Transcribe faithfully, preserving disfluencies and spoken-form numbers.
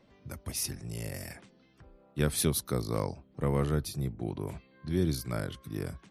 Да посильнее. Я все сказал. Провожать не буду. Дверь знаешь где.